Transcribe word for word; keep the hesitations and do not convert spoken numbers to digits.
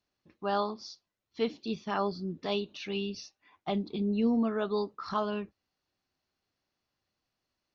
wells, fifty thousand date trees, and innumerable colored